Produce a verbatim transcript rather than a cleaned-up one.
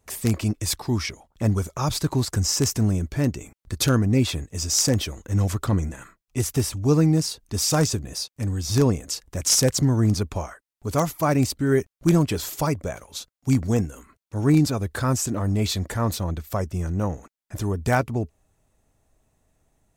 thinking is crucial, and with obstacles consistently impending, determination is essential in overcoming them. It's this willingness, decisiveness, and resilience that sets Marines apart. With our fighting spirit, we don't just fight battles, we win them. Marines are the constant our nation counts on to fight the unknown, and through adaptable